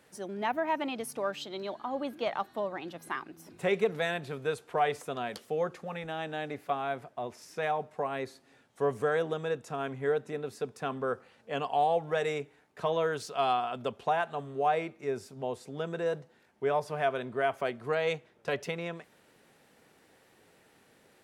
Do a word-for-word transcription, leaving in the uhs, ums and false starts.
So you'll never have any distortion, and you'll always get a full range of sounds. Take advantage of this price tonight, four hundred twenty-nine ninety-five, a sale price for a very limited time here at the end of September. And already colors, uh, the platinum white is most limited. We also have it in graphite gray, titanium,